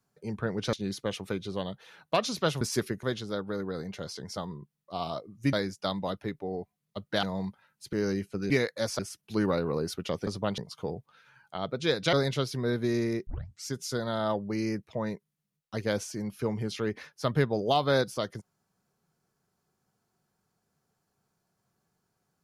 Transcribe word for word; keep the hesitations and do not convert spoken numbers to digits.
imprint, which has new special features on it. A bunch of special specific features that are really, really interesting. Some uh, videos done by people about film, specifically for the S S Blu-ray release, which I think is a bunch of things cool. Uh, but yeah, really interesting movie. Sits in a weird point, I guess, in film history. Some people love it. It's like